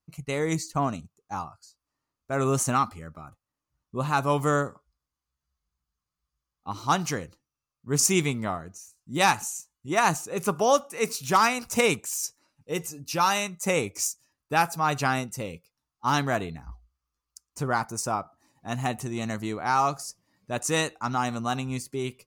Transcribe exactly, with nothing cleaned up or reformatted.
Kadarius Toney, Alex. Better listen up here, bud. Will have over one hundred receiving yards. Yes. Yes. It's a bold. It's giant takes. It's giant takes. That's my giant take. I'm ready now to wrap this up and head to the interview. Alex, that's it. I'm not even letting you speak.